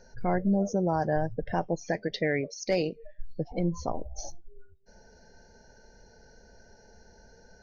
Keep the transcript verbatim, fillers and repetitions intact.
Cardinal Zelada, the Papal Secretary of State, with insults.